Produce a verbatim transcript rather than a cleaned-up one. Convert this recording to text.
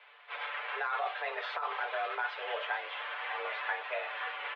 Now I've got to clean the sump and do a massive water change on this tank here.